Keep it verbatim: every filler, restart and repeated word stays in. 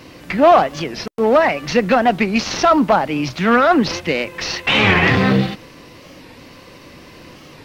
Gorgeous legs are gonna be somebody's drumsticks.